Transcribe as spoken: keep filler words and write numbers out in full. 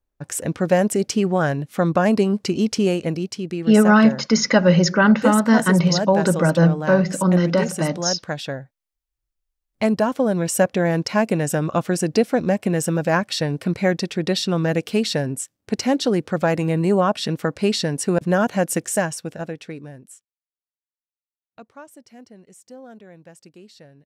and prevents E T one from binding to E T A and E T B receptor. He arrived to discover his grandfather and his older brother both on their deathbeds. Blood pressure. Endothelin receptor antagonism offers a different mechanism of action compared to traditional medications, potentially providing a new option for patients who have not had success with other treatments. Aprocitentan is still under investigation